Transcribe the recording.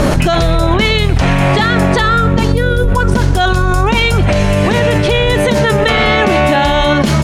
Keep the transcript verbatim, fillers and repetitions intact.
Going downtown, the youth wants a going with the kids in America.